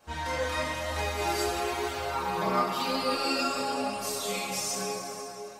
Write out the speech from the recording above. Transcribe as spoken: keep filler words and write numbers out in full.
Walking along the streets.